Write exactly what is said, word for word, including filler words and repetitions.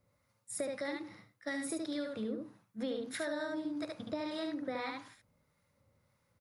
second consecutive win following the Italian Grand